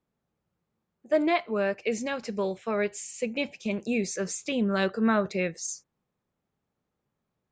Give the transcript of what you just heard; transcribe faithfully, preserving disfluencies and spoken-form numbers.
The network is notable for its significant use of steam locomotives.